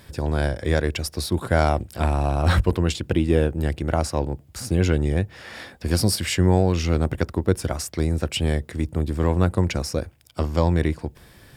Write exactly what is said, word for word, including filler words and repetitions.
Jar je často suchá a potom ešte príde nejaký mráz alebo sneženie, tak ja som si všimol, že napríklad kopec rastlín začne kvitnúť v rovnakom čase a veľmi rýchlo.